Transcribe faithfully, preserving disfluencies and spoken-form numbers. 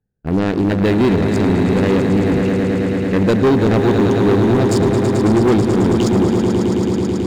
Она иногда верила в самые невероятные вещи. Когда долго работаешь, чтобы улыбаться, поневоле становишься.